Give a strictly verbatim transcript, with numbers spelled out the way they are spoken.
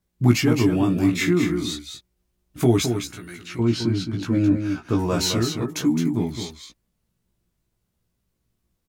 whichever one they choose. Force them to make choices between the lesser of two evils.